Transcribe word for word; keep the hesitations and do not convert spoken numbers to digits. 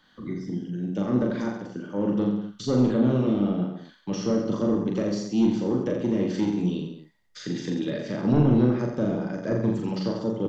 جدا. انت عندك حق في الحوار ده، خصوصا ان كمان انا مشروع التخرج بتاعي ستيل، فقلت اكيد هيفيدني في في, ال- في عموما ان انا حتى اتقدم في المشروع خطوه